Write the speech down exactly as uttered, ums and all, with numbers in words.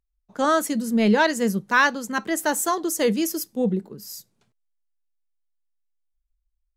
alcance dos melhores resultados na prestação dos serviços públicos.